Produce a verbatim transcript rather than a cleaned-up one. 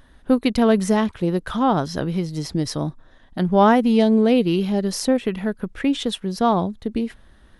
who could tell exactly the cause of his dismissal, and why the young lady had asserted her capricious resolve to be